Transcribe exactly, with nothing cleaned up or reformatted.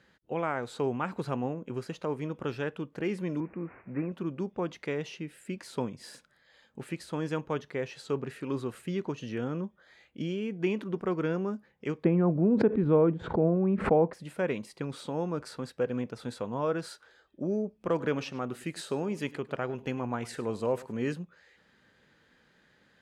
Olá, eu sou o Marcos Ramon e você está ouvindo o projeto três minutos dentro do podcast Ficções. O Ficções é um podcast sobre filosofia e cotidiano e dentro do programa eu tenho alguns episódios com enfoques diferentes. Tem o Soma, que são experimentações sonoras, o programa chamado Ficções, em que eu trago um tema mais filosófico mesmo,